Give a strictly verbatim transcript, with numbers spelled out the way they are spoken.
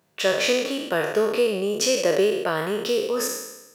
traction की परतों के नीचे दबे पानी के उस